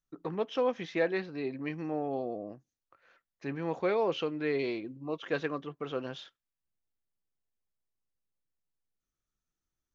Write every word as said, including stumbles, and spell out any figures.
¿Los mods son oficiales del mismo, del mismo juego o son de mods que hacen otras personas?